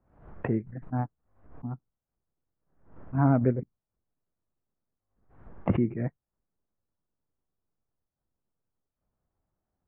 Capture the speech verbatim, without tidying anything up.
ठीक है। हाँ हाँ हाँ बिल्कुल। ठीक है।